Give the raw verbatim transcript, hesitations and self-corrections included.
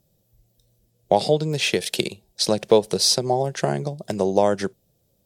While holding the Shift key, select both the smaller triangle and the larger